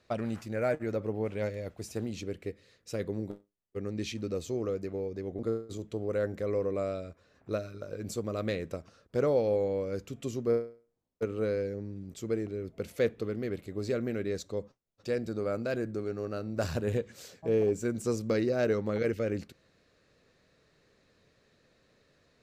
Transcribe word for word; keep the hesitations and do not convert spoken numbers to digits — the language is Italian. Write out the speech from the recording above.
fare un itinerario da proporre a, a questi amici, perché sai, comunque non decido da solo e devo, devo comunque sottoporre anche a loro la, la- la- insomma, la meta. Però è tutto super, eh, super perfetto per me, perché così almeno riesco a dove andare e dove non andare, eh, senza sbagliare o magari fare il